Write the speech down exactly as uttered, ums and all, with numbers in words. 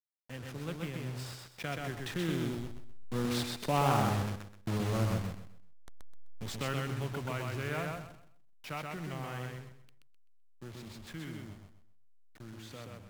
and Philippians chapter two, verse five to eleven. We'll start in the book of Isaiah, chapter nine, verses two through seven.